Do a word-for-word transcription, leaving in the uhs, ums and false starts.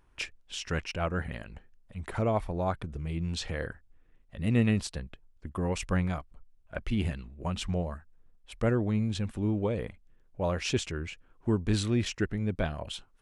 stretched out her hand and cut off a lock of the maiden's hair, and in an instant the girl sprang up, a peahen once more, spread her wings and flew away, while her sisters, who were busily stripping the boughs,